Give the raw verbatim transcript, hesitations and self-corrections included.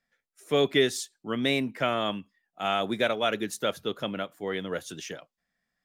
focus, remain calm. Uh, we got a lot of good stuff still coming up for you in the rest of the show.